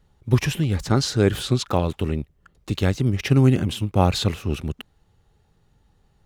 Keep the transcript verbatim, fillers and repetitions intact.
بہٕ چھس نہٕ یژھان صارِف سٕنز کال تُلٕنۍ تکیاز مےٚ چھنہٕ وُنہِ أمۍ سنٛد پارسل سوٗزمت۔